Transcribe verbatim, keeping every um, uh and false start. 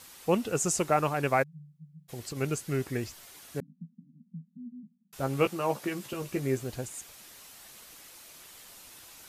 Und es ist sogar noch eine Weiterentwicklung zumindest möglich. Dann würden auch geimpfte und genesene Tests.